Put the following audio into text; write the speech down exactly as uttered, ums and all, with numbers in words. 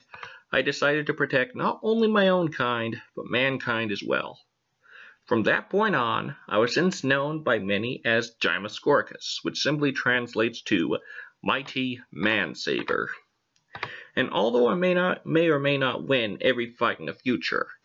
I decided to protect not only my own kind, but mankind as well. From that point on, I was since known by many as Gymnoscorchus, which simply translates to Mighty Man-Saver. And although I may not, may or may not win every fight in the future,